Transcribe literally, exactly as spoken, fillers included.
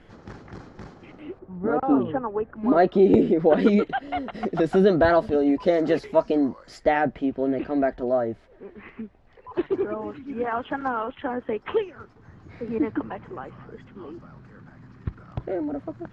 Bro, Mikey, I'm trying to wake him up. Mikey, why you... This isn't Battlefield, you can't just fucking stab people and they come back to life. Bro, yeah, I was trying to, I was trying to say clear. So he didn't come back to life, so it's too late. Hey, motherfucker.